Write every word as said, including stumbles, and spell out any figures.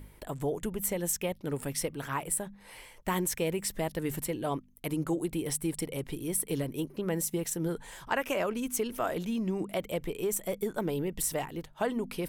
og hvor du betaler skat, når du for eksempel rejser. Der er en skatteekspert, der vil fortælle om, er det en god idé at stifte et A P S eller en enkeltmandsvirksomhed. Og der kan jeg jo lige tilføje lige nu, at A P S er eddermame besværligt. Hold nu kæft.